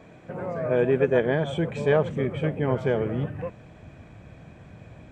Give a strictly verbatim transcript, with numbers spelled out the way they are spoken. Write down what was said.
euh, les vétérans, ceux qui servent, ceux qui ont servi.